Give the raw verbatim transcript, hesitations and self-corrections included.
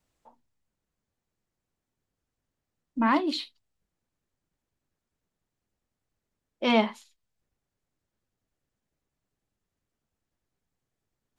Mas, é,